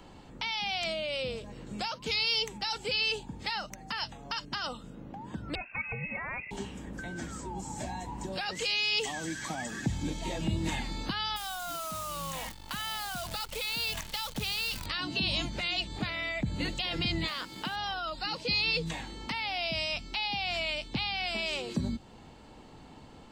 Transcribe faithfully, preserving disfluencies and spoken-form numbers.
Hey, go King, go D, go, oh, oh, oh. Go King. Look at me now. Oh, oh, go King, go King. I'm getting paper. Look at me now. Oh, go King.